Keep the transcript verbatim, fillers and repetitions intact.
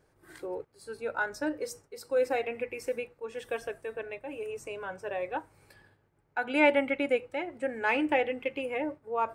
तो this is your answer. इस इसको इस आइडेंटिटी से भी कोशिश कर सकते हो करने का, यही सेम आंसर आएगा। अगली आइडेंटिटी देखते हैं। जो नाइन्थ आइडेंटिटी है वो आप